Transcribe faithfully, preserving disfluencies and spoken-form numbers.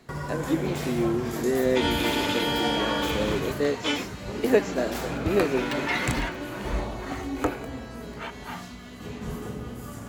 I'm giving it to you. Then you say, it hurts now. It hurts.